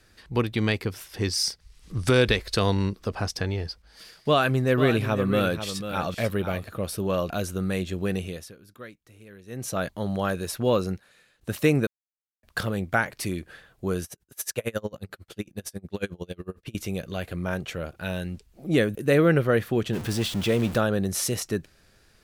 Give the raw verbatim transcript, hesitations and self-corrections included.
What did you make of his verdict on the past ten years? Well, I mean, they really, well, I mean, have, they emerged really have emerged out of every bank across the world as the major winner here. So it was great to hear his insight on why this was. And the thing that coming back to was scale and completeness and global. They were repeating it like a mantra. And, you know, they were in a very fortunate position. Jamie Dimon insisted